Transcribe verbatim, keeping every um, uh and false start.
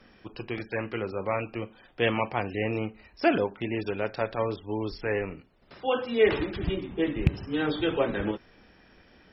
ukuthuthukisa impilo zabantu bemaphandleni selokhu ilizwe lathatha uzibuse forty years into independence ngiyasuke kwandalo